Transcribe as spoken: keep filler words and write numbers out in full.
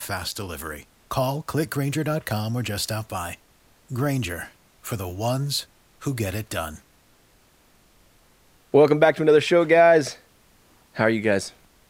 fast delivery. Call, click Grainger dot com, or just stop by. Grainger, for the ones who get it done. Welcome back to another show, guys. How are you guys?